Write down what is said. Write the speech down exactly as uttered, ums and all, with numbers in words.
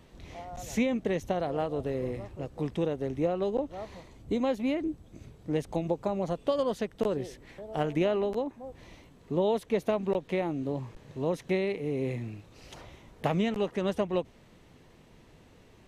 siempre estar al lado de la cultura del diálogo y más bien les convocamos a todos los sectores al diálogo, los que están bloqueando, los que eh, también los que no están bloqueando.